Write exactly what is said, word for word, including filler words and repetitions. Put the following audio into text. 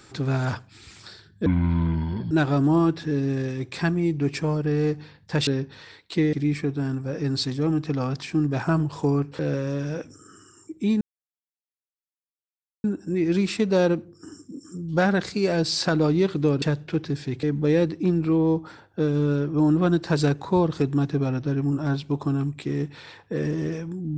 و نغمات کمی دچار تشکیل که شدن و انسجام تلاوتشون به هم خورد. این ریشه در برخی از سلایق داره، تشتت فکر. باید این رو به عنوان تذکر خدمت برادرمون عرض بکنم که